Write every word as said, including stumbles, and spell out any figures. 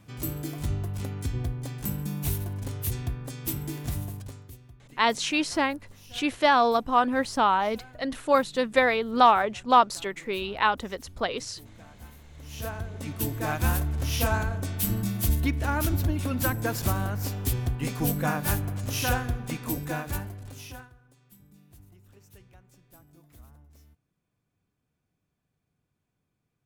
As she sank, she fell upon her side and forced a very large lobster tree out of its place. Die Cucaracha gibt abends Milch und sagt, das war's. Die Cucaracha, die Cucaracha.